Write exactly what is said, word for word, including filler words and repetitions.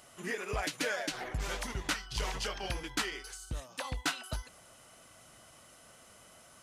Hit it like that. Now to the beat, jump, jump on the dicks.